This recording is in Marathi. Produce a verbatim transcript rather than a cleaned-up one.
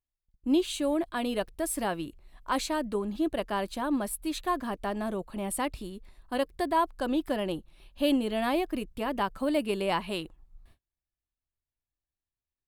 निःशोण आणि रक्तस्रावी अशा दोन्ही प्रकारच्या मस्तिष्काघातांना रोखण्यासाठी रक्तदाब कमी करणे हे निर्णायकरीत्या दाखवले गेले आहे.